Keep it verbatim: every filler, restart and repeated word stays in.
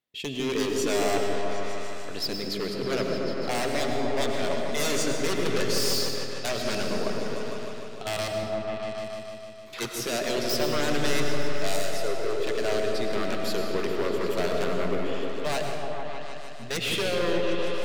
Shinju is, uh, or descending source, whatever. Uh, long, long title. Is Mid Abyss. That was my number one. Um, it's, uh, it was a summer anime, uh, so go check it out. It's either on episode forty-four or forty-five, I don't remember. But this show